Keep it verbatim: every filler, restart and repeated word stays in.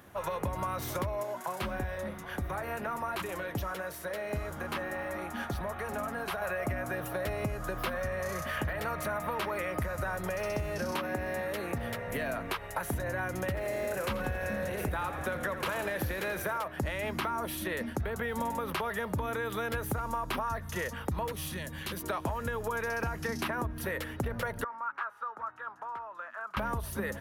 Up on my soul away, fighting on my demons, trying to save the day. Smoking on this addict as it fade to pay. Ain't no time for waiting, cause I made a way. Yeah, I said I made a way. Stop the complaining, shit is out, ain't bout shit. Baby mama's bugging, but it's in inside my pocket. Motion, it's the only way that I can count it. Get back on my ass so I can ball it and bounce it.